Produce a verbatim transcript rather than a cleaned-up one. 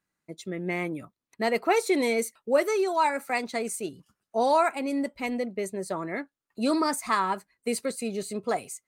management manual. Now, the question is, whether you are a franchisee or an independent business owner, you must have these procedures in place.